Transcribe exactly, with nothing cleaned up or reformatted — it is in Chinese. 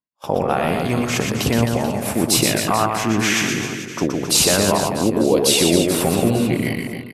后来应神天皇复遣阿知使，主前往吴国求冯宫女。